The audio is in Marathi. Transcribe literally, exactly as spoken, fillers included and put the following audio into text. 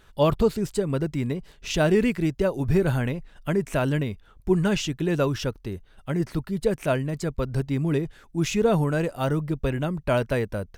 ऑर्थोसिसच्या मदतीने शारीरिकरित्या उभे राहणे आणि चालणे पुन्हा शिकले जाऊ शकते आणि चुकीच्या चालण्याच्या पद्धतीमुळे उशीरा होणारे आरोग्य परिणाम टाळता येतात.